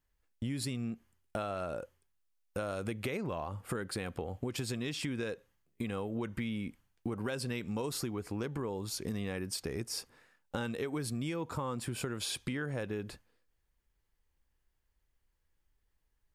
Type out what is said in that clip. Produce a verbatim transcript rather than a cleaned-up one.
using uh, uh, the gay law, for example, which is an issue that, you know, would be would resonate mostly with liberals in the United States. And it was neocons who sort of spearheaded